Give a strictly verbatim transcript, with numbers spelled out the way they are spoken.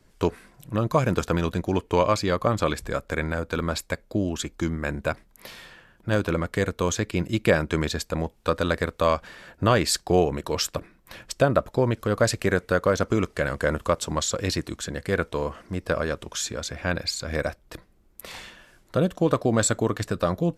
puhuttu. Noin kahdentoista minuutin kuluttua asiaa Kansallisteatterin näytelmästä kuusikymmentä. Näytelmä kertoo sekin ikääntymisestä, mutta tällä kertaa naiskoomikosta. Stand-up-koomikko ja käsikirjoittaja Kaisa Pylkkänen on käynyt katsomassa esityksen ja kertoo, mitä ajatuksia se hänessä herätti. Mutta nyt Kultakuumeessa kurkistetaan kulttuuri-